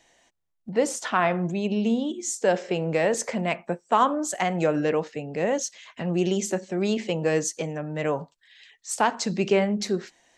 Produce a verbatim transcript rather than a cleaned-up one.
This time, release the fingers, connect the thumbs and your little fingers, and release the three fingers in the middle. Start to begin to